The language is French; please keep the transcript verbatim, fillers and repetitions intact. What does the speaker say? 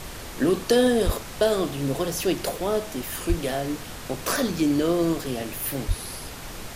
L'auteur parle d'une relation étroite et frugale entre Aliénor et Alphonse.